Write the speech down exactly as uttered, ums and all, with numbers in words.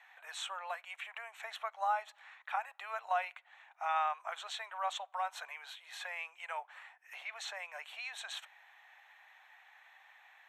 It's sort of like if you're doing Facebook Lives, kind of do it like, um, I was listening to Russell Brunson. He was he's saying, you know, he was saying like he uses